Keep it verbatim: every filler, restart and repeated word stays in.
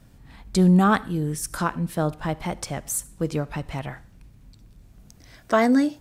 Do not use cotton-filled pipette tips with your pipetter. Finally,